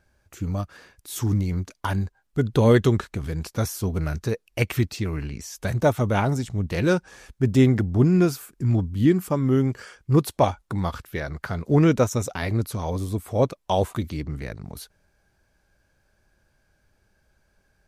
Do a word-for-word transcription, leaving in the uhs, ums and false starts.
zunehmend an Bedeutung gewinnt, das sogenannte Equity Release. Dahinter verbergen sich Modelle, mit denen gebundenes Immobilienvermögen nutzbar gemacht werden kann, ohne dass das eigene Zuhause sofort aufgegeben werden muss.